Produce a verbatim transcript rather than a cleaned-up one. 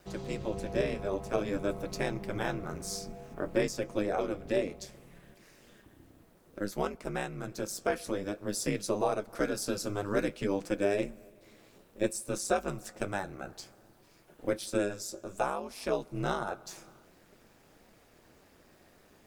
To people today, they'll tell you that the Ten Commandments are basically out of date. There's one commandment especially that receives a lot of criticism and ridicule today. It's the seventh commandment, which says, "Thou shalt not